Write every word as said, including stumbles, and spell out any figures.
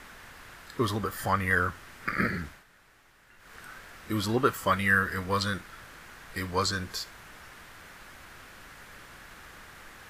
it was a little bit funnier. It was a little bit funnier. It wasn't, it wasn't,